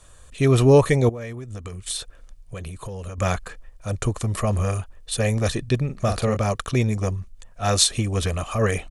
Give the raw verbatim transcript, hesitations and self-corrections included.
He was walking away with the boots when he called her back and took them from her, saying that it didn't matter about cleaning them, as he was in a hurry.